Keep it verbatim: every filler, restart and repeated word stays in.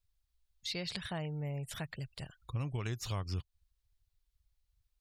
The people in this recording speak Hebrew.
שיש לך עם יצחק קלפטר? קודם כל, יצחק זה